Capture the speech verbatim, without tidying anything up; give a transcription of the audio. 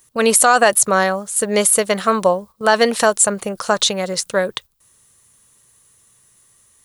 When he saw that smile, submissive and humble, Levin felt something clutching at his throat.